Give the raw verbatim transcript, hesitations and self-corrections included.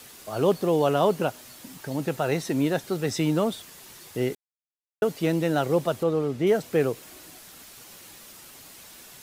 al otro o a la otra. ¿Cómo te parece? Mira, estos vecinos eh, tienden la ropa todos los días, pero